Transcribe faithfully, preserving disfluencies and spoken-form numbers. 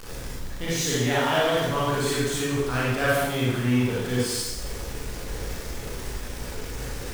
Interesting. Yeah, I like the Broncos here too. I definitely agree that this